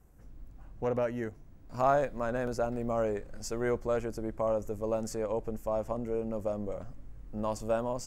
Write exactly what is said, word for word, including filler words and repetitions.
What about you? Hi, my name is Andy Murray. It's a real pleasure to be part of the Valencia Open five hundred in November. Nos vemos